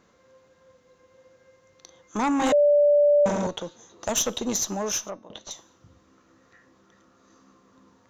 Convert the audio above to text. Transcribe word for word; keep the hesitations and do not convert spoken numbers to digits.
Мама моя работу, так что ты не сможешь работать.